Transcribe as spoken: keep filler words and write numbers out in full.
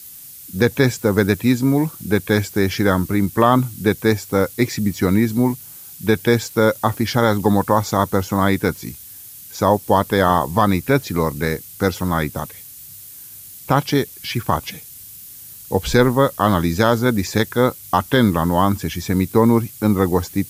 Detestă vedetismul, detestă ieșirea în prim plan, detestă exhibiționismul, detestă afișarea zgomotoasă a personalității sau poate a vanităților de personalitate. Tace și face. Observă, analizează, disecă, atent la nuanțe și semitonuri, îndrăgostit